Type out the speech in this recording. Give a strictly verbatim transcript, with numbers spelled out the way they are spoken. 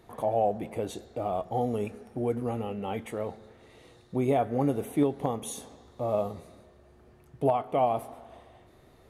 alcohol because it uh, only would run on nitro. We have one of the fuel pumps uh, blocked off